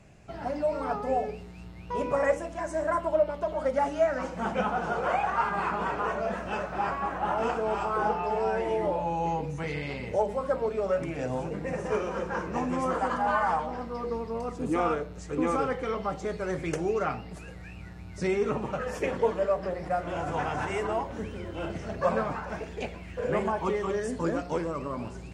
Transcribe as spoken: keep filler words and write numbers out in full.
Él lo mató. Y parece que hace rato que lo mató porque ya hiede. Ay, lo mató. Ay, hombre. ¿O fue que murió de viejo? No, no, no, no, no, no. Señores, señores. Tú sabes que los machetes desfiguran. Sí, los machetes. Porque los americanos no son así, ¿no? Los machetes. Oiga, oiga lo que vamos a hacer.